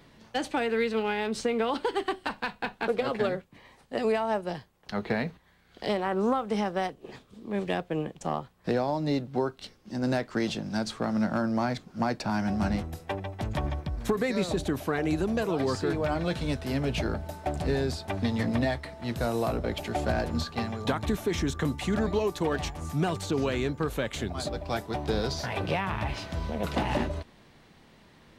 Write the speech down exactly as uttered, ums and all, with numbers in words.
That's probably the reason why I'm single. The gobbler. Okay. We all have the... Okay. And I'd love to have that moved up, and it's all... They all need work in the neck region. That's where I'm going to earn my, my time and money. For baby sister Franny, the metal worker... See, when I'm looking at the imager is in your neck, you've got a lot of extra fat and skin. Doctor Fisher's computer blowtorch melts away imperfections. Might look like with this. My gosh, look at that.